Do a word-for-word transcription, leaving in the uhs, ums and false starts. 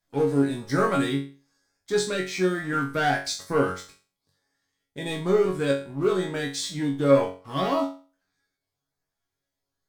over in Germany, just make sure you're vaxxed first. In a move that really makes you go, huh?